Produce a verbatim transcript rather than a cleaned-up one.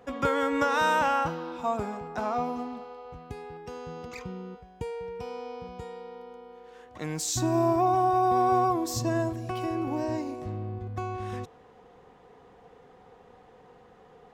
Burn my heart out, and so sadly